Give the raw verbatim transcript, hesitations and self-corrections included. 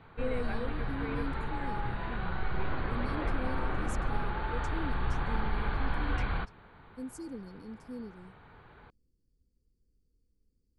and settling in Canada.